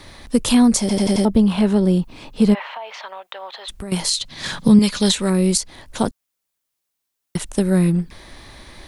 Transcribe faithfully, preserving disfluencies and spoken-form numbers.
The Countess, sobbing heavily, hid her face on her daughter's breast, while Nicholas rose, clutched, left the room.